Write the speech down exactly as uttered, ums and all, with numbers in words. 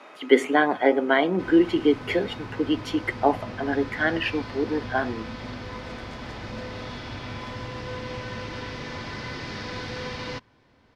die bislang allgemeingültige Kirchenpolitik auf amerikanischem Boden an.